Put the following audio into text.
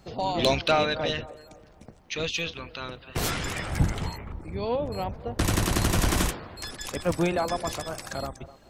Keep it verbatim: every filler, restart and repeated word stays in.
Oha. Long'da A W P. Çöz çöz long'da A W P. Yo rampta. Efe bu eli alamaz sana karambit.